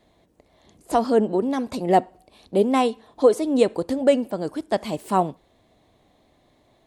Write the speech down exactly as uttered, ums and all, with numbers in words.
Sau hơn bốn năm thành lập, đến nay, Hội Doanh nghiệp của Thương binh và Người khuyết tật Hải Phòng